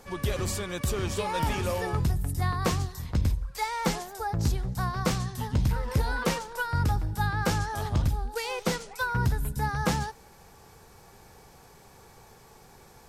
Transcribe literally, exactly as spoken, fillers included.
With ghetto senators on the D-Lo. That's what you are. Coming from afar, uh-huh. Reaching for the stars.